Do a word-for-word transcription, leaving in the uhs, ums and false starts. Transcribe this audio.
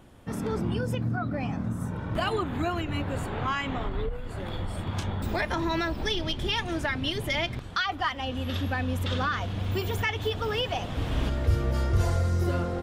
The school's music programs. That would really make us Lima losers. We're the home of Glee. We can't lose our music. I've got an idea to keep our music alive. We've just got to keep believing.